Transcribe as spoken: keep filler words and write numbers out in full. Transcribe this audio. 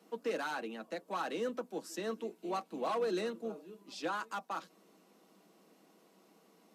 alterarem até quarenta por cento o atual elenco já a partir